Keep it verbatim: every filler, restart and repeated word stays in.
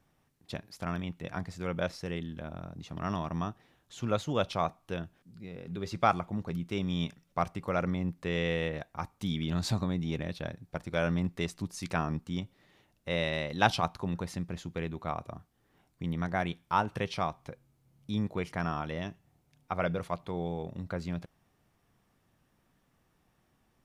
cioè stranamente, anche se dovrebbe essere il, diciamo, la norma, sulla sua chat, eh, dove si parla comunque di temi particolarmente attivi, non so come dire, cioè particolarmente stuzzicanti, eh, la chat comunque è sempre super educata. Quindi magari altre chat in quel canale avrebbero fatto un casino.